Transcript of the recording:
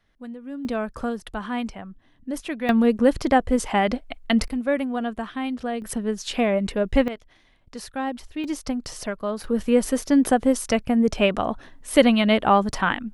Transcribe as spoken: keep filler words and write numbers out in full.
When the room door closed behind him, Mister Grimwig lifted up his head, and converting one of the hind legs of his chair into a pivot, described three distinct circles with the assistance of his stick and the table, sitting in it all the time.